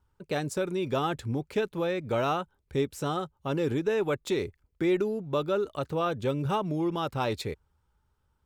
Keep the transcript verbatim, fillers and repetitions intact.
કેન્સરની ગાંઠ મુખ્યત્વય ગળા, ફેફસાં અને હૃદય વચ્ચે પેડુ બગલ અથવા જંઘામૂળમાં થાય છે.